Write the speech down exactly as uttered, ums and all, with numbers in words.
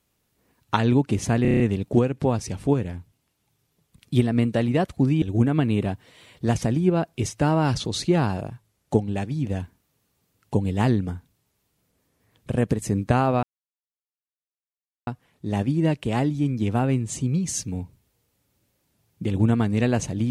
algo que sale del cuerpo hacia afuera. Y en la mentalidad judía, de alguna manera, la saliva estaba asociada con la vida, con el alma. Representaba la vida que alguien llevaba en sí mismo. De alguna manera la saliva